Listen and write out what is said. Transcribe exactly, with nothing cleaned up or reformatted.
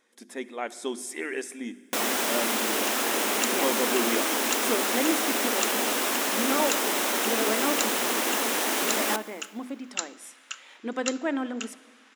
to take life so seriously. Um, so let me speak to that. You know, when I was toys. No, but then when I was